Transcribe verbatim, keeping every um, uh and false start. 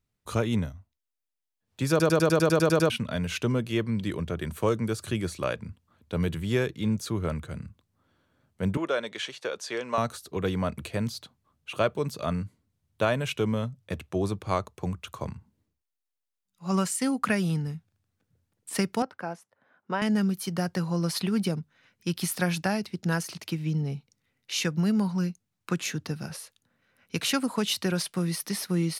Ukraine. Dieser Menschen eine Stimme geben, die unter den Folgen des Krieges leiden, damit wir ihnen zuhören können. Wenn du deine Geschichte erzählen magst oder jemanden kennst, schreib uns an deine stimme at bosepark punkt com. Голоси України. Цей подкаст має на меті дати голос людям, які страждають від наслідків війни, щоб ми могли почути вас. Якщо ви хочете розповісти свою історію,